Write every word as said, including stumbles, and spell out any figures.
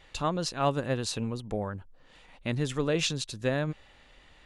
Thomas Alva Edison was born, and his relations to them